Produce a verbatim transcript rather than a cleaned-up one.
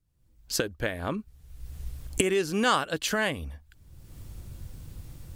said Pam. "It is not a train."